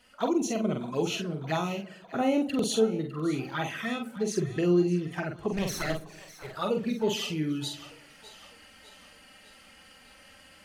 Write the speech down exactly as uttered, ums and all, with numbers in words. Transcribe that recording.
I wouldn't say I'm an emotional guy, but I am to a certain degree. I have this ability to kind of put myself in other people's shoes